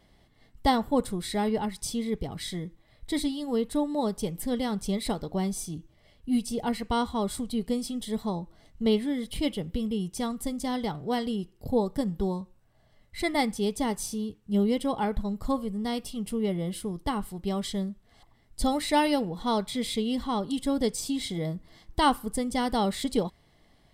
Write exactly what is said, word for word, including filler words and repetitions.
但霍楚十二月二十七日表示，这是因为周末检测量减少的关系，预计二十八号数据更新之后，每日确诊病例将增加两万例或更多。圣诞节假期，纽约州儿童 COVID 十九 住院人数大幅飙升，从十二月五号至十一号一周的七十人，大幅增加到十九